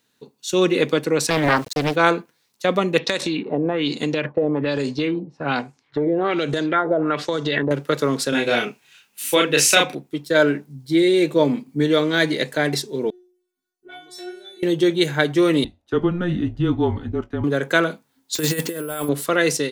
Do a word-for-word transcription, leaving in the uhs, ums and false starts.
soodi e Petrosen Sénégal capanɗe tati e nayi e nder temedere jeyi sahal joginooɗo denndaangal nafooje e nder Petron Sénégal fodde sappo piccal jeegom million-ŋaaji e kaalis euro. Laamu Sénégal ina jogii haa jooni capannayi e jeegom e nder temedere kala société laamu Faraysé